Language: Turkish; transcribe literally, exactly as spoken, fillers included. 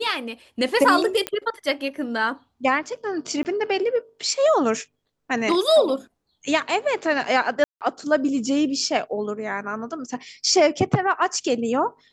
Yani nefes aldık Senin diye trip atacak yakında. gerçekten tribinde belli bir şey olur. Hani Dozu olur. ya evet hani ya, atılabileceği bir şey olur yani anladın mı? Sen Şevket eve aç geliyor.